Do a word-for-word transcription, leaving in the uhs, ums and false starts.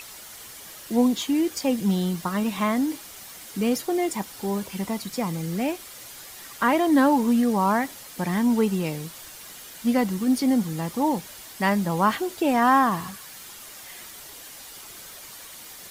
Won't you take me by the hand? 내 손을 잡고 데려다 주지 않을래? I don't know who you are, but I'm with you. 네가 누군지는 몰라도 난 너와 함께야.